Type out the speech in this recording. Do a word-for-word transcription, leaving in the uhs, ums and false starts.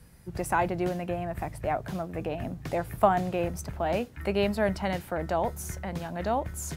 decide to do in the game affects the outcome of the game. They're fun games to play. The games are intended for adults and young adults.